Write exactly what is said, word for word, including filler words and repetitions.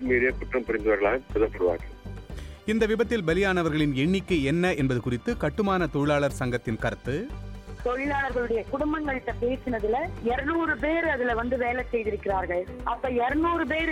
மீறிய குற்றம் புரிந்தவர்களாக கருதப்படுவார்கள். இந்த விபத்தில் பலியானவர்களின் எண்ணிக்கை என்ன என்பது குறித்து கட்டுமான தொழிலாளர் சங்கத்தின் கருத்து. தொழிலாளர்களுடைய குடும்பங்கள்கிட்ட பேசினதுல இருநூறு பேர் அதுல வந்து வேலை செய்திருக்கிறார்கள். அப்ப இருநூறு பேர்